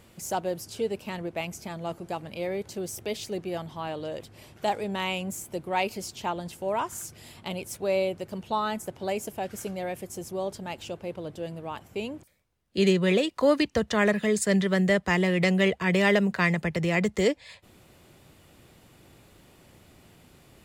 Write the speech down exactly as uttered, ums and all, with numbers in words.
suburbs to the Canterbury-Bankstown local government area to especially be on high alert. That remains the greatest challenge for us, and it's where the compliance, the police are focusing their efforts as well to make sure people are doing the right thing. இதேவேளை Covid தொற்றாளர்கள் சென்று வந்த பல இடங்கள் அடையாளம் காணப்பட்டதை அடுத்து